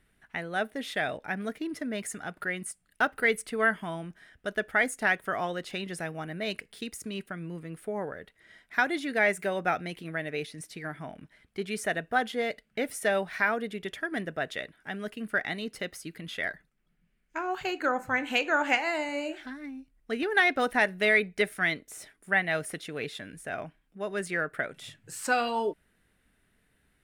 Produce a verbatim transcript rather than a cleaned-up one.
I love the show. I'm looking to make some upgrades upgrades to our home, but the price tag for all the changes I want to make keeps me from moving forward. How did you guys go about making renovations to your home? Did you set a budget? If so, how did you determine the budget? I'm looking for any tips you can share. Oh, hey, girlfriend. Hey, girl. Hey. Hi. Well, you and I both had very different reno situations. So what was your approach? So